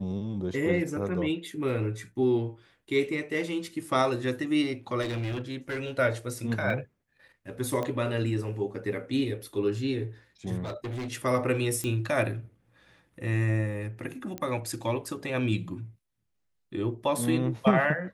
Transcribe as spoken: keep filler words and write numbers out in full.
mundo, as É, coisas ao redor. exatamente, mano. Tipo, que aí tem até gente que fala, já teve colega meu de perguntar, tipo assim, Uhum, cara, é pessoal que banaliza um pouco a terapia, a psicologia. Tipo, sim. teve gente que fala pra mim assim, cara, é, pra que que eu vou pagar um psicólogo se eu tenho amigo? Eu posso ir no Hum, bar